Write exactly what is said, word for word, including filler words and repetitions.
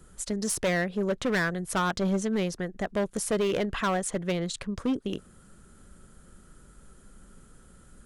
In despair, he looked around and saw, to his amazement, that both the city and palace had vanished completely.